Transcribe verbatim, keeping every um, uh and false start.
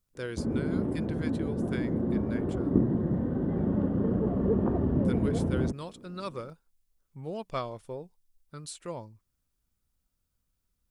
There is no individual thing in nature than which there is not another more powerful and strong.